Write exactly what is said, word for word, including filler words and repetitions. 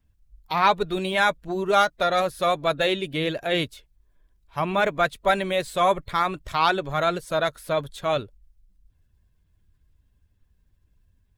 आब दुनिया पूरा तरह सँ बदलि गेल अछि, हमर बचपनमे सबठाम थाल भरल सड़कसभ छल।